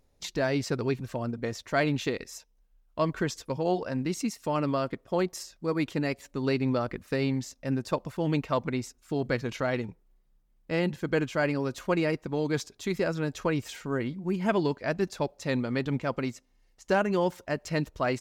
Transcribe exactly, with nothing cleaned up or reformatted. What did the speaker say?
each day so that we can find the best trading shares. I'm Christopher Hall, and this is Finer Market Points, where we connect the leading market themes and the top performing companies for better trading. And for better trading on the twenty-eighth of August two thousand twenty-three, we have a look at the top ten momentum companies, starting off at tenth place